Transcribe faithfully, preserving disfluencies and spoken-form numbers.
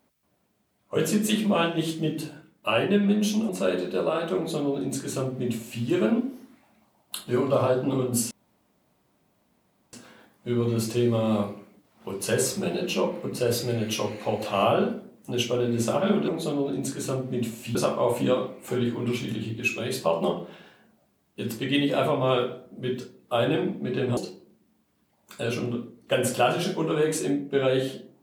Heute sitze ich mal nicht mit einem Menschen an der Seite der Leitung, sondern insgesamt mit vieren. Wir unterhalten uns über das Thema Prozessmanager, Prozessmanager-Portal. Eine spannende Sache, sondern insgesamt mit vier, deshalb auch vier völlig unterschiedliche Gesprächspartner. Jetzt beginne ich einfach mal mit einem, mit dem Herrn. Er ist schon ganz klassisch unterwegs im Bereich